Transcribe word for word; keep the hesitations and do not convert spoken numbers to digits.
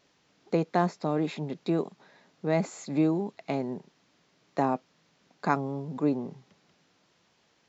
Data Storage Institute West View and Da Kang Green